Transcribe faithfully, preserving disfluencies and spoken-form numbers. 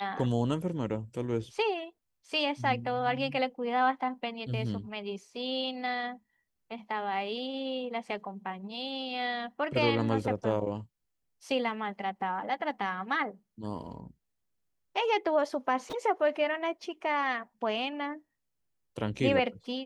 Como una enfermera, tal vez. Sí, sí, exacto. Alguien Mm, que le cuidaba, estaba pendiente de sus ujú. medicinas, estaba ahí, le hacía compañía, Pero porque la él no se fue. maltrataba. Sí, la maltrataba, la trataba mal. No, Ella tuvo su paciencia porque era una chica buena, tranquila, pues. divertida.